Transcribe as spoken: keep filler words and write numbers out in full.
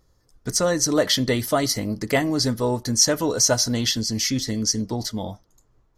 Besides Election Day fighting, the gang was involved in several assassinations and shootings in Baltimore.